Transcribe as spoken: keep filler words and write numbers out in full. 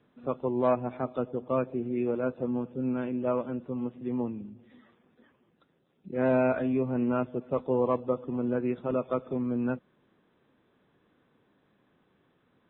اتقوا الله حق تقاته ولا تموتن إلا وأنتم مسلمون. يا أيها الناس اتقوا ربكم الذي خلقكم من نفس